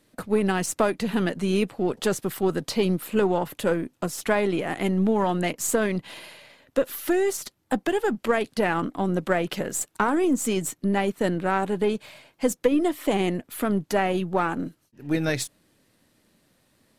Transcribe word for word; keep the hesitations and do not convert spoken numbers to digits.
When I spoke to him at the airport just before the team flew off to Australia, and more on that soon. But first, a bit of a breakdown on the Breakers. R N Z's Nathan Rarere has been a fan from day one. When they